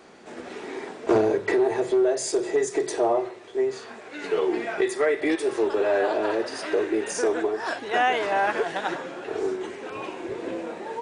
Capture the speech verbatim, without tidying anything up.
Uh, can I have less of his guitar, please? No. It's very beautiful, but I, I just don't need so much. Yeah, yeah. um,